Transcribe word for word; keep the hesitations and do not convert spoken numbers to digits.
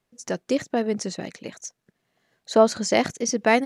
dat dicht bij Winterswijk ligt. Zoals gezegd is het bijna